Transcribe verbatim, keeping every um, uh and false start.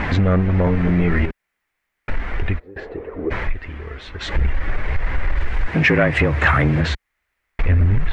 is none among the myriad that existed who would pity your assist me. And should I feel kindness? Enemies?